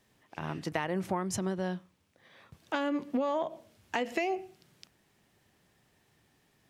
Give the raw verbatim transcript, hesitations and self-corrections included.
Um, did that inform some of the? Um, well, I think